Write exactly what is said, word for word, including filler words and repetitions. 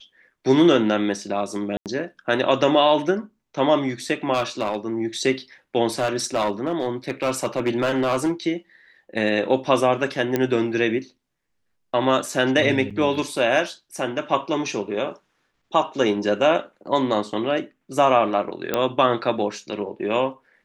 Bunun önlenmesi lazım bence. Hani adamı aldın, tamam yüksek maaşla aldın, yüksek bonservisle aldın ama onu tekrar satabilmen lazım ki e, o pazarda kendini döndürebil. Ama sende Aynen emekli öyle. olursa eğer sende patlamış oluyor. Patlayınca da ondan sonra zararlar oluyor, banka borçları oluyor,